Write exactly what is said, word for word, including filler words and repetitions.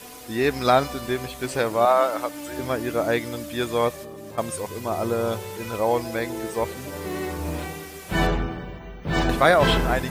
In jedem Land, in dem ich bisher war, hatten sie immer ihre eigenen Biersorten und haben es auch immer alle in rauen Mengen gesoffen. Ich war ja auch schon einige